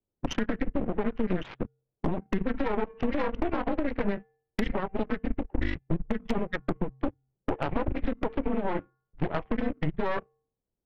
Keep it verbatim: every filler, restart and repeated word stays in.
সেটা কিন্তু আবারও চলে আসবে। আমার টিভিতে আবার চলে আসবে না আমাদের এখানে। এই ঘটনাটা কিন্তু খুবই উদ্বেগজনক একটা তথ্য। তো আমার নিজের কথা মনে হয় যে আসলে এটা